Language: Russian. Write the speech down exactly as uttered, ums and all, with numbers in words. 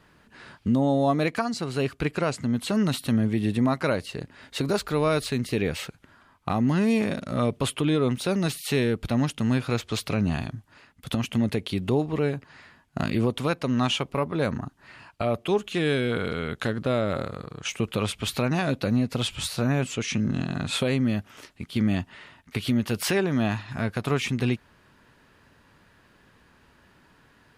Но у американцев за их прекрасными ценностями в виде демократии всегда скрываются интересы. А мы постулируем ценности, потому что мы их распространяем, потому что мы такие добрые. И вот в этом наша проблема. А турки, когда что-то распространяют, они это распространяют с очень своими такими, какими-то целями, которые очень далеки.